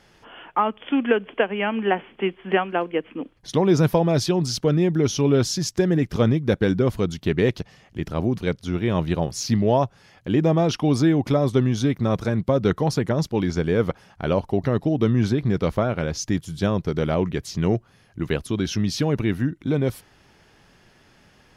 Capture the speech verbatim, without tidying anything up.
en dessous de l'auditorium de la cité étudiante de la Haute-Gatineau. Selon les informations disponibles sur le système électronique d'appel d'offres du Québec, les travaux devraient durer environ six mois. Les dommages causés aux classes de musique n'entraînent pas de conséquences pour les élèves, alors qu'aucun cours de musique n'est offert à la cité étudiante de la Haute-Gatineau. L'ouverture des soumissions est prévue le neuf.